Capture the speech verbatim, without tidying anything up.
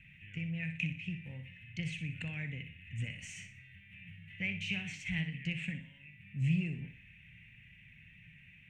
The American people disregarded this. They just had a different view